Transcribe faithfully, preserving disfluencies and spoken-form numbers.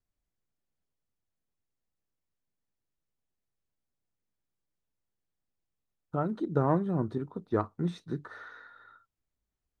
Sanki daha önce antrikot yapmıştık.